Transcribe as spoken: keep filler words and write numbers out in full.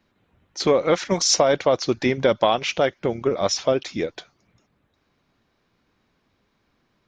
Zur Eröffnungszeit war zudem der Bahnsteig dunkel asphaltiert.